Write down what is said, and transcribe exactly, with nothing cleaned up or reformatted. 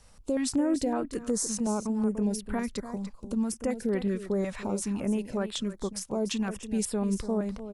There is no doubt that this is not only the most practical, but the most decorative way of housing any collection of books large enough to be so employed.